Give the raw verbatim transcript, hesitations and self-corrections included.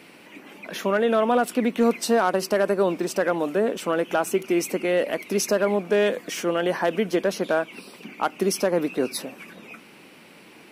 সোনালী normal আজকে বিক্রি হচ্ছে আঠাশ টাকা থেকে উনত্রিশ টাকার মধ্যে, সোনালী ক্লাসিক তিরিশ থেকে একত্রিশ টাকার মধ্যে, সোনালী হাইব্রিড যেটা সেটা আটত্রিশ টাকায় বিক্রি হচ্ছে।